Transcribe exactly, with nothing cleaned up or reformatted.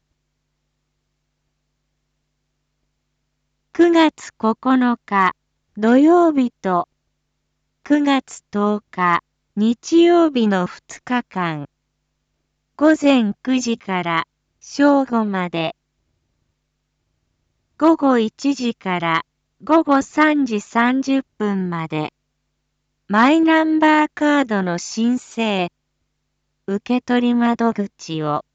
くがつここのか土曜日とくがつとおか日曜日のふつかかん、ごぜんくじから正午まで、ごごいちじからごごさんじさんじゅっぷんまで、マイナンバーカードの申請、受取窓口を